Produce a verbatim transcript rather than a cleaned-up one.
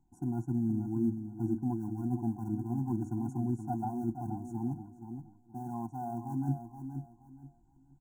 se me hace muy, así como que bueno comprar el drone porque se me hace muy salado el parmesano. Pero, o sea, realmente, realmente